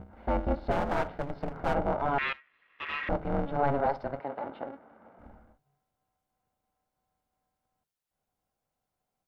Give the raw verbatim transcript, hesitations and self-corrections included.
Thank you so much for this incredible honor. Hope you enjoy the rest of the convention.